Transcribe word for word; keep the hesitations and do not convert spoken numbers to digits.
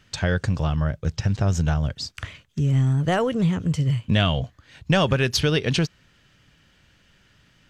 tire conglomerate with ten thousand dollars. Yeah, that wouldn't happen today. No, no, but it's really interesting.